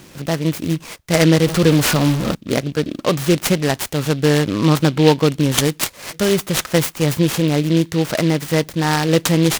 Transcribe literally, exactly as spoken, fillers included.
prawda? Więc i te emerytury muszą jakby odzwierciedlać to, żeby można było godnie żyć. To jest też kwestia zniesienia limitów N F Z na leczenie